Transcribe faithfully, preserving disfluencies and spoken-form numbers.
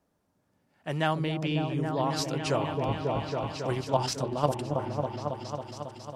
And now maybe you've lost a job, or you've lost a loved one.